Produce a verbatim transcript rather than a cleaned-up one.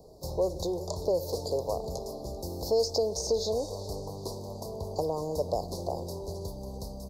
will do perfectly well. First incision along the backbone.